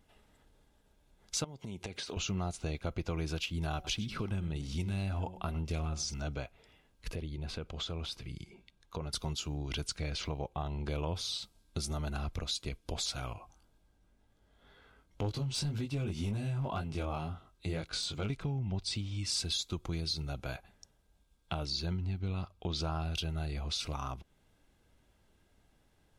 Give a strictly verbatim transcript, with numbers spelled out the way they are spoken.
Samotný text osmnácté kapitoly začíná příchodem jiného anděla z nebe, který nese poselství. Koneckonců řecké slovo angelos znamená prostě posel. Potom jsem viděl jiného anděla, jak s velikou mocí sestupuje z nebe, a země byla ozářena jeho slávou.